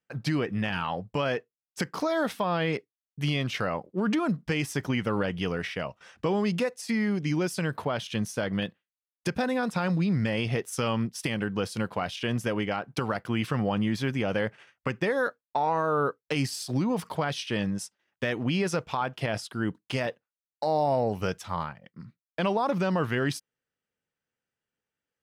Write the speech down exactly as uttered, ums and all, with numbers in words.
do it now, but to clarify the intro, we're doing basically the regular show. But when we get to the listener question segment, depending on time, we may hit some standard listener questions that we got directly from one user or the other. But there are a slew of questions that we as a podcast group get all the time. And a lot of them are very